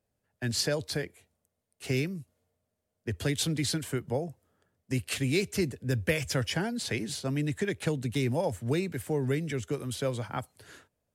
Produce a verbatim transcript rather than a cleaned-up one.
And Celtic came, they played some decent football, they created the better chances. I mean, they could have killed the game off way before Rangers got themselves a half